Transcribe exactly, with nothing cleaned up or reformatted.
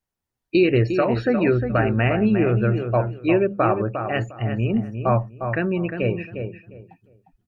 It is also used by many users of eRepublik as a means of communication.